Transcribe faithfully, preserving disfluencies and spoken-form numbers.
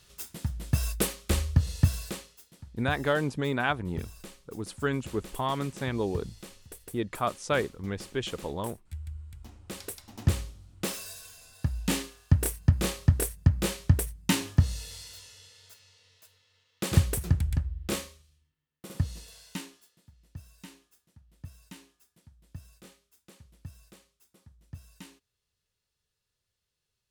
In that garden's main avenue, that was fringed with palm and sandalwood, he had caught sight of Miss Bishop alone.